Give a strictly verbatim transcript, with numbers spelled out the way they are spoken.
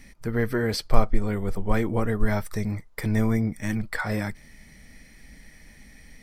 The river is popular with whitewater rafting, canoeing, and kayaking.